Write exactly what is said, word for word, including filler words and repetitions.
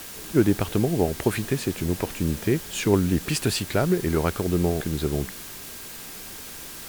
Le département va en profiter, c'est une opportunité, sur les pistes cyclables et le raccordement que nous avons